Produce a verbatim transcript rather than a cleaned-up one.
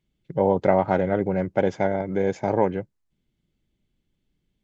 o trabajar en alguna empresa de desarrollo.